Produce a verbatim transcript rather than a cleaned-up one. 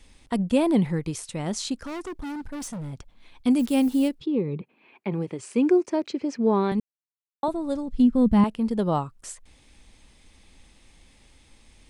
Again in her distress, she called upon Percinet, and again he appeared, and with a single touch of his wand, all the little people back into the box.